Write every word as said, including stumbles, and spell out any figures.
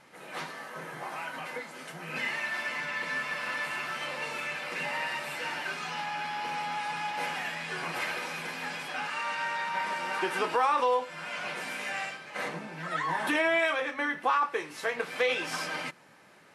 Behind my face between me. Get to the Bravo. Damn, I hit Mary Poppins right in the face.